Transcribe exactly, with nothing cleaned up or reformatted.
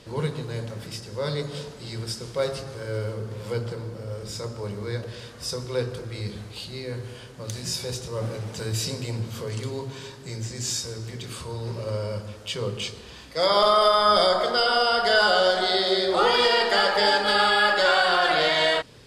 в городе на этом фестивале и выступать uh, в этом uh, соборе. We are so glad to be here on this festival and uh, singing for you in this uh, beautiful uh, church. Как на горе, ой, как на